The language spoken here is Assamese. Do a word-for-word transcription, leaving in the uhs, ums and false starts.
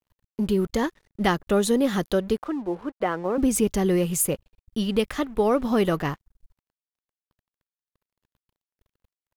দেউতা, ডাক্তৰজনে হাতত দেখোন বহুত ডাঙৰ বেজী এটা লৈ আহিছে। ই দেখাত বৰ ভয়লগা।